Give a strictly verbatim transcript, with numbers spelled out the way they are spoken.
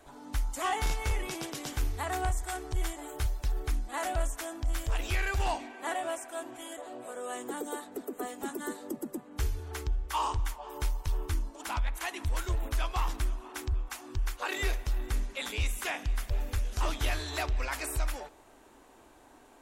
Oh yeah, level like a samu.